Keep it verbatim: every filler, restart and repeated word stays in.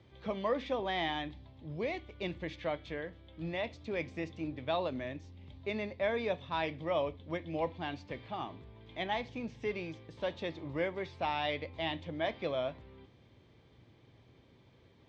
commercial land with infrastructure next to existing developments in an area of high growth with more plans to come. And I've seen cities such as Riverside and Temecula